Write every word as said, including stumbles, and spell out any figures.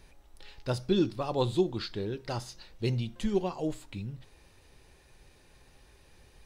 Das Bild war aber so gestellt, dass, wenn die Türe aufging,